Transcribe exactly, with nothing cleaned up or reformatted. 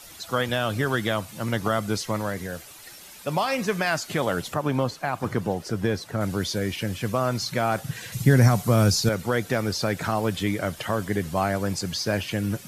It's right now. Here we go. I'm going to grab this one right here. The Minds of Mass Killer. It's probably most applicable to this conversation. Siobhan Scott here to help us uh, break down the psychology of targeted violence, obsession,